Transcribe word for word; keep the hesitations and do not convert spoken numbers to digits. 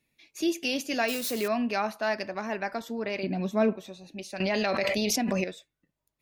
Siiski Eesti laiusel ju ongi aastaaegade vahel väga suur erinevus valgusosas, mis on jälle objektiivsem põhjus.